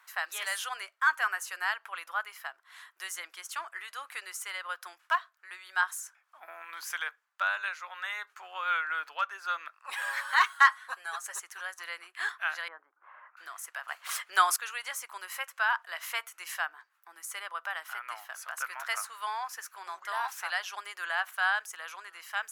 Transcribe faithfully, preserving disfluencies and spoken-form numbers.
Femmes, yes. C'est la journée internationale pour les droits des femmes. Deuxième question, Ludo, que ne célèbre-t-on pas le huit mars? On ne célèbre pas la journée pour euh, le droit des hommes. Non, ça c'est tout le reste de l'année. Ah. J'ai rien dit. Non, c'est pas vrai. Non, ce que je voulais dire, c'est qu'on ne fête pas la fête des femmes. On ne célèbre pas la fête ah non, des femmes. Parce que très pas. souvent, c'est ce qu'on entend, c'est la journée de la femme, c'est la journée des femmes.